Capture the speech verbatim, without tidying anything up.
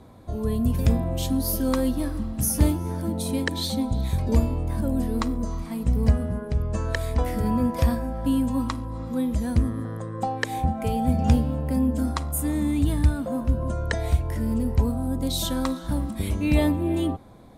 为你付出所有，最后却是我投入太多。可能他比我温柔，给了你更多自由。可能我的守候让你